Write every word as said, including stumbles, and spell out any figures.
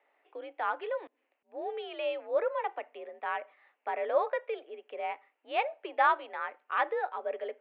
குறித்தாகிலும் பூமியிலே ஒருமனப்பட்டிருந்தால் பரலோகத்தில் இருக்கிற என் பிதாவினால் அது அவர்களுக்கு